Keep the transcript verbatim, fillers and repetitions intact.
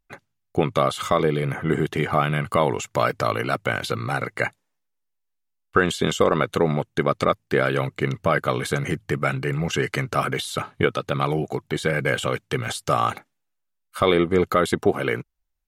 kun taas Khalilin lyhythihainen kauluspaita oli läpeensä märkä. Princein sormet rummuttivat rattia jonkin paikallisen hittibändin musiikin tahdissa, jota tämä luukutti C D-soittimestaan. Khalil vilkaisi puhelin.